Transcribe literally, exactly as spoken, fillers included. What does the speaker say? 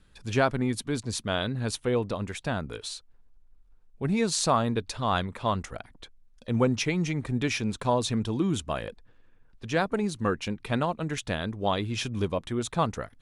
The Japanese businessman has failed to understand this. When he has signed a time contract, and when changing conditions cause him to lose by it, the Japanese merchant cannot understand why he should live up to his contract.